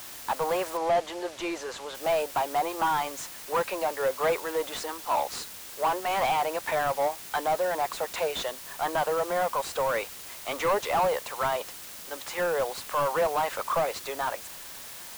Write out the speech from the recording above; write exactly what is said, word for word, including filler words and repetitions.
I believe the legend of Jesus was made by many minds working under a great religious impulse. One man adding a parable, another an exhortation, another a miracle story, and George Eliot to write, "The materials for a real life of Christ do not exist."